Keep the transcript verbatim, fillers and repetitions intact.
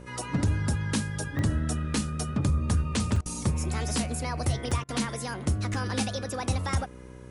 Sometimes a certain smell will take me back to when I was young. How come I'm never able to identify what